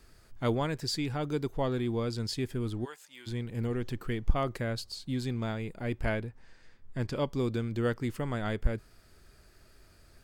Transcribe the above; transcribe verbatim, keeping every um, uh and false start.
I wanted to see how good the quality was and see if it was worth using in order to create podcasts using my iPad and to upload them directly from my iPad.